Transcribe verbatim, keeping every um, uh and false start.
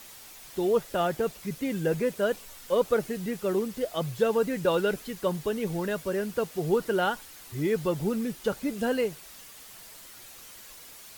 तो स्टार्टअप किती लगेचच अप्रसिद्धीकडून ते अब्जावधी डॉलर्सची कंपनी होण्यापर्यंत पोहोचला हे बघून मी चकित झाले.